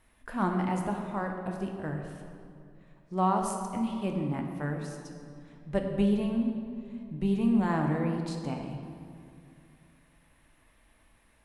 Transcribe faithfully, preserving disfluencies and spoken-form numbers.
come as the heart of the earth, lost and hidden at first, but beating, beating louder each day.